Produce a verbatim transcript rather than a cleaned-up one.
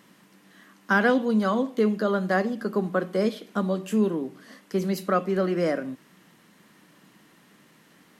Ara el bunyol té un calendari que comparteix amb el xurro, que és més propi de l'hivern.